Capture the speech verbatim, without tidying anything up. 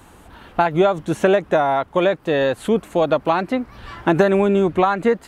Like you have to select, uh, collect a suit for the planting, and then when you plant it,